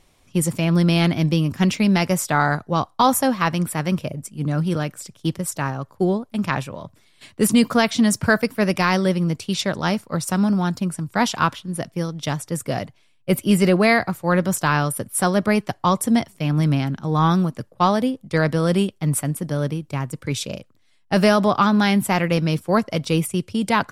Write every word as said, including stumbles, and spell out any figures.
He's a family man, and being a country megastar while also having seven kids, you know he likes to keep his style cool and casual. This new collection is perfect for the guy living the t-shirt life or someone wanting some fresh options that feel just as good. It's easy to wear, affordable styles that celebrate the ultimate family man, along with the quality, durability, and sensibility dads appreciate. Available online Saturday, May fourth at j c p dot